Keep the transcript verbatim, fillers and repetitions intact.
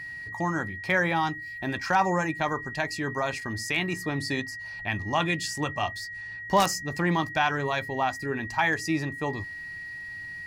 the corner of your carry-on, and the Travel Ready cover protects your brush from sandy swimsuits and luggage slip-ups. Plus, the three month battery life will last through an entire season filled with